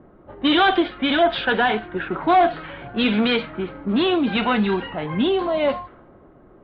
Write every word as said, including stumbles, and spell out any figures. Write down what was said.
Вперед и вперед шагает пешеход, и вместе с ним его неутомимая